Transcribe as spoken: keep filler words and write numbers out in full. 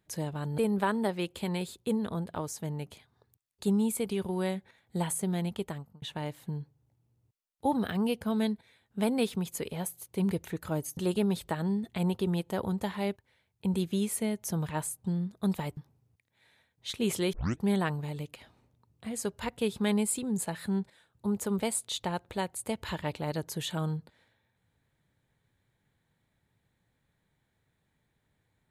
zu erwandern. Den Wanderweg kenne ich in- und auswendig. Genieße die Ruhe, lasse meine Gedanken schweifen. Oben angekommen, wende ich mich zuerst dem Gipfelkreuz, lege mich dann einige Meter unterhalb in die Wiese zum Rasten und Weiden. Schließlich wird mir langweilig. Also packe ich meine Siebensachen, um zum Weststartplatz der Paraglider zu schauen.